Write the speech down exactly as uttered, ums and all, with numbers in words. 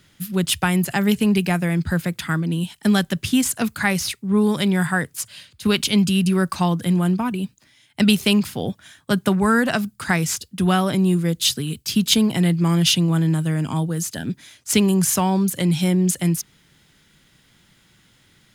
which binds everything together in perfect harmony, and let the peace of Christ rule in your hearts, to which indeed you are called in one body. And be thankful. Let the word of Christ dwell in you richly, teaching and admonishing one another in all wisdom, singing psalms and hymns and